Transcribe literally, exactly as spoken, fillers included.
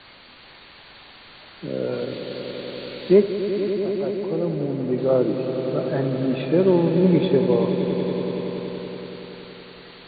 یک تفکر موندگاری و اندیشه رو نمیشه با